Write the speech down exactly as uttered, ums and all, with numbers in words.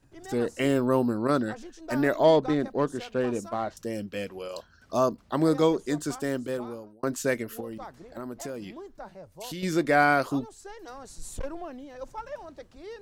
and Roman Runner, and they're all being orchestrated by Stan Bedwell. Um, I'm going to go into Stan Bedwell one second for you, and I'm going to tell you, he's a guy who